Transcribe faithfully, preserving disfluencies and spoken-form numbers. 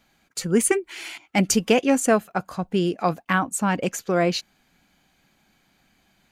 to listen. And to get yourself a copy of Outside Exploration